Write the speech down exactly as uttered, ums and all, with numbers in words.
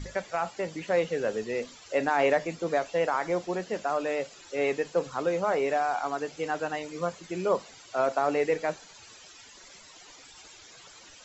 একটা ট্রাস্টের বিষয় এসে যাবে যে এ, না এরা কিন্তু ব্যবসা এর আগেও করেছে, তাহলে এ, এদের তো ভালোই হয়, এরা আমাদের চেনা জানা ইউনিভার্সিটির লোক, আহ, তাহলে এদের কাছ